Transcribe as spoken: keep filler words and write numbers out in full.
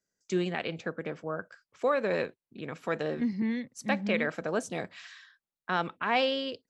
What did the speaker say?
doing that interpretive work for the, you know, for the mm-hmm, spectator, mm-hmm. for the listener. Um, I